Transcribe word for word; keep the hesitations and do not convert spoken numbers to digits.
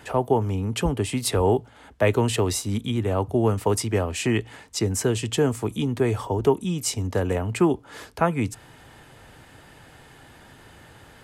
超过民众的需求。白宫首席医疗顾问佛奇表示，检测是政府应对猴痘疫情的梁柱。他与